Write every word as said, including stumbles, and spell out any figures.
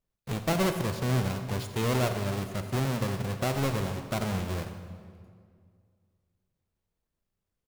El padre Fresneda costeó la realización del retablo del altar mayor.